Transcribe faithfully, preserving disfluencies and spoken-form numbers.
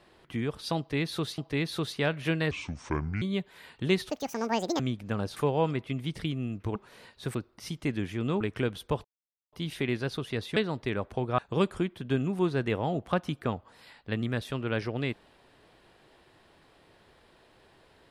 santé, société, sociale, jeunesse, sous-famille. Les structures sont nombreuses et dynamiques dans la forum est une vitrine pour ce cité de Giono. Les clubs sportifs et les associations présenter leurs programmes, recrutent de nouveaux adhérents ou pratiquants. L'animation de la journée